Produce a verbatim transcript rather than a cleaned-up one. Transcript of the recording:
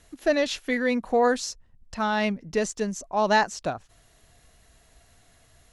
Finish figuring course, time, distance, all that stuff.